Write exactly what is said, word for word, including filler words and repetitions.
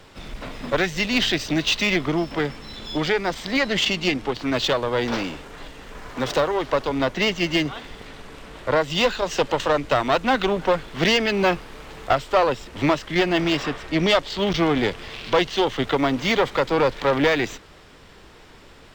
разделившись на четыре группы, уже на следующий день после начала войны, на второй, потом на третий день, разъехался по фронтам. Одна группа временно осталась в Москве на месяц, и мы обслуживали бойцов и командиров, которые отправлялись